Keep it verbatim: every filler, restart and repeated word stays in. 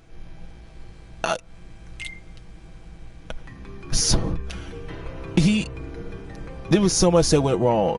Uh, so he, there was so much that went wrong.